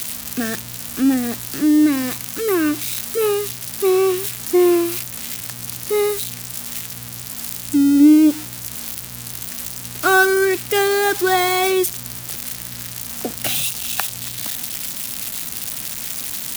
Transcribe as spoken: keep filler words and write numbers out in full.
Ma, ma, ma, ma, ma, ma, ma, ma. Mm. Oh, God, please.